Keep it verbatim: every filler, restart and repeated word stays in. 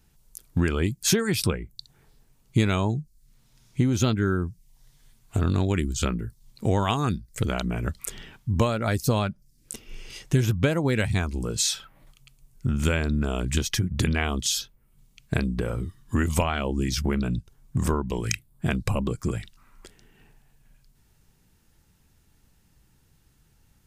Really? Seriously. You know, he was under, I don't know what he was under, or on, for that matter. But I thought, there's a better way to handle this than uh, just to denounce and uh, revile these women verbally and publicly.